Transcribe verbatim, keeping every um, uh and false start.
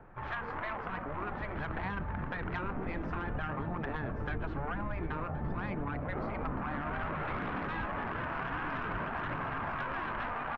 Just feels like watching Japan. They've gotten inside their own heads. They're just really not playing like we've seen them play around.